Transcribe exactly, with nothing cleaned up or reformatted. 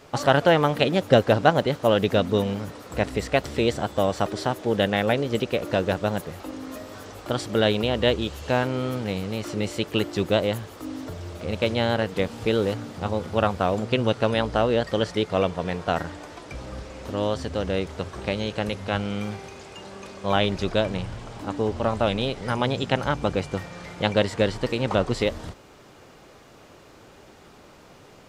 Oscar itu emang kayaknya gagah banget ya kalau digabung catfish catfish atau sapu-sapu dan lain-lain, jadi kayak gagah banget ya. Terus sebelah ini ada ikan nih, ini sini cichlid juga ya. Ini kayaknya red devil ya, aku kurang tahu, mungkin buat kamu yang tahu ya tulis di kolom komentar. Terus itu ada itu kayaknya ikan-ikan lain juga nih, aku kurang tahu ini namanya ikan apa guys tuh. Yang garis-garis itu kayaknya bagus ya.